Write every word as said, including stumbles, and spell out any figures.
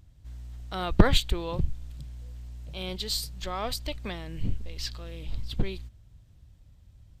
uh, brush tool and just draw a stick man. Basically, it's pretty